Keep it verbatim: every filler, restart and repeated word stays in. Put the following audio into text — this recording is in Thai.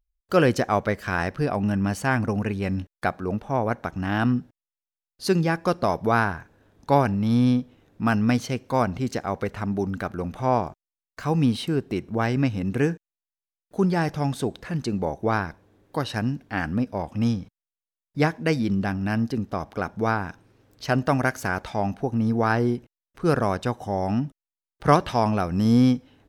ก็เลยจะเอาไปขายเพื่อเอาเงินมาสร้างโรงเรียนกับหลวงพ่อวัดปากน้ำซึ่งยักษ์ก็ตอบว่าก้อนนี้มันไม่ใช่ก้อนที่จะเอาไปทำบุญกับหลวงพ่อเขามีชื่อติดไว้ไม่เห็นหรือคุณยายทองสุขท่านจึงบอกว่าก็ฉันอ่านไม่ออกนี่ยักษ์ได้ยินดังนั้นจึงตอบกลับว่าฉันต้องรักษาทองพวกนี้ไว้เพื่อรอเจ้าของเพราะทองเหล่านี้